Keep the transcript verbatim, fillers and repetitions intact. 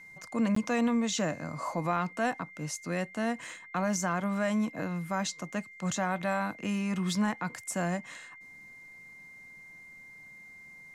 Není to jenom, že chováte a pěstujete, ale zároveň váš statek pořádá i různé akce.